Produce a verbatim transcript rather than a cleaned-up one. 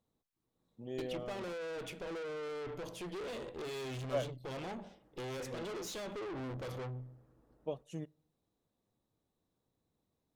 Mais Et tu euh, parles, tu parles portugais, et ouais, j'imagine couramment, et ouais. espagnol aussi un peu, ou pas trop? Portugais,